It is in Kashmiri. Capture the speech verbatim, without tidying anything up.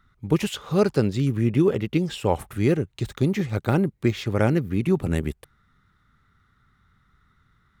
بہٕ چھس حیران ز یہ ویڈیو ایڈیٹنگ سافٹ ویئر کتھ کٔنۍ چھ ہیکان پیشورانہٕ ویڈیو بنٲوتھ۔